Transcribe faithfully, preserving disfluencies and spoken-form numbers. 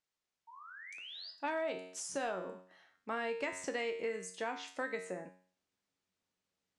All right, so my guest today is Josh Ferguson.